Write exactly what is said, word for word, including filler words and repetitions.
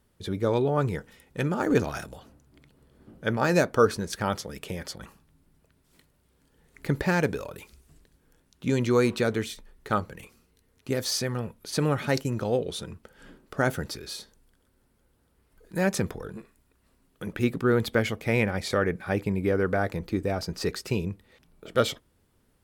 as we go along here. Am I reliable? Am I that person that's constantly canceling? Compatibility. Do you enjoy each other's company? Do you have similar similar hiking goals and preferences? That's important. When Peekaboo and Special K and I started hiking together back in two thousand sixteen, Special